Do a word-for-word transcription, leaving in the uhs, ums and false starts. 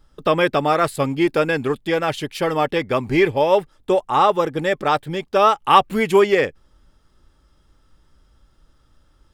તમે તમારા સંગીત અને નૃત્યના શિક્ષણ માટે ગંભીર હોવ તો આ વર્ગને પ્રાથમિકતા આપવી જોઈએ.